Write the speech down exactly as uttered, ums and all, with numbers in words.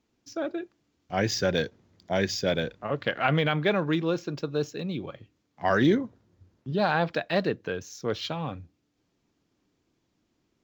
Said it? I said it. I said it. Okay. I mean, I'm going to re-listen to this anyway. Are you? Yeah, I have to edit this with Sean.